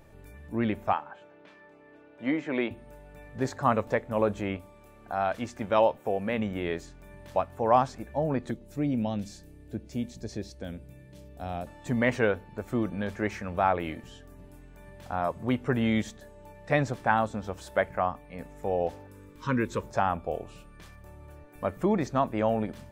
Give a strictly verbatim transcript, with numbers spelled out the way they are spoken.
really fast. Usually this kind of technology uh, is developed for many years, but for us it only took three months to teach the system uh, to measure the food nutritional values. Uh, we produced tens of thousands of spectra in, for hundreds of samples. But food is not the only